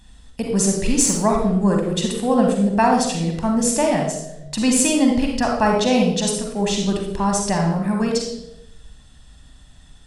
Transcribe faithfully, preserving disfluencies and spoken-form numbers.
It was a piece of rotten wood which had fallen from the balustrade upon the stairs, to be seen and picked up by Jane just before she would have passed down on her way to